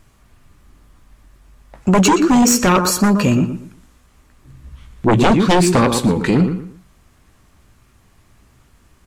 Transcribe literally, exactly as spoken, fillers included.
Would you please stop smoking? Would you please stop smoking?